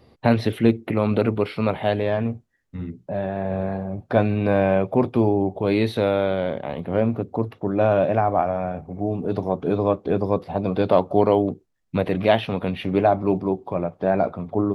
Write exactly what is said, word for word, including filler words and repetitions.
هانس فليك اللي هو مدرب برشلونة الحالي يعني. مم. آه كان آه، كورته كويسة. يعني كان فاهم، كانت كورته كلها العب على هجوم، اضغط اضغط اضغط لحد ما تقطع الكورة وما ترجعش. ما كانش بيلعب لو بلوك ولا بتاع، لا كان كله